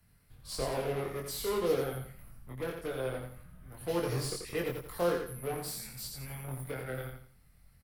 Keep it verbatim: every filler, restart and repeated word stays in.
So it's sort of, we got the, the head of the cart in one sense, and then we've got a